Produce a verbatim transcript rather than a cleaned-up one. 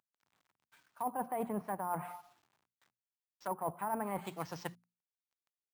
Contrast agents that are so-called paramagnetic or susceptible